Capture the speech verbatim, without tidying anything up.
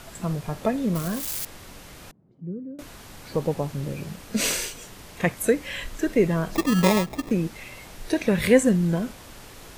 Сам факт понимаю. Люблю. Je vois pas passer de jeu. Fait que tu sais, tout est dans, tout est bon, tout est, tout le raisonnement